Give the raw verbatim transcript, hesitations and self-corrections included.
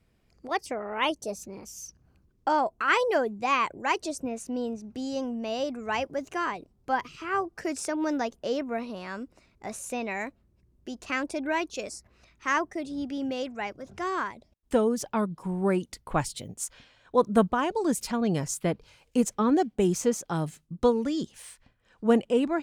What's righteousness? Oh, I know that. Righteousness means being made right with God. But how could someone like Abraham, a sinner, be counted righteous? How could he be made right with God? Those are great questions. Well, the Bible is telling us that it's on the basis of belief. When Abraham